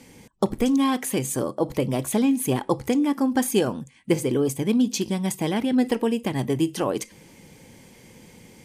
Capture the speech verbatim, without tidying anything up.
Obtenga acceso, obtenga excelencia, obtenga compasión, desde el oeste de Michigan hasta el área metropolitana de Detroit.